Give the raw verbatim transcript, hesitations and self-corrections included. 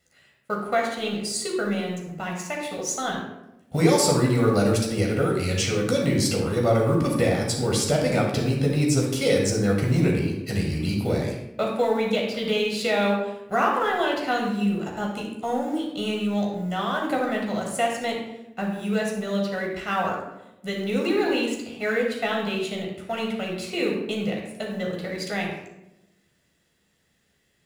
for questioning Superman's bisexual son. We also read your letters to the editor and share a good news story about a group of dads who are stepping up to meet the needs of kids in their community in a unique way. Before we get to today's show, Rob and I want to tell you about the only annual non-governmental assessment of U S military power, the newly released Heritage Foundation twenty twenty-two Index of Military Strength.